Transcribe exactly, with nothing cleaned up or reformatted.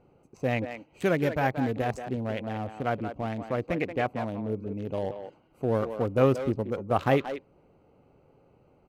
saying, should I get back into Destiny right now? Should I be playing? So I think it definitely moved the needle for, for those people. The, the hype